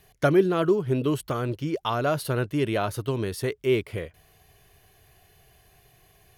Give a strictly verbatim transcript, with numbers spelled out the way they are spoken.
تمل ناڈو ہندوستان کی اعیلی صنعتی ریاستوں میں سے ایک ہے۔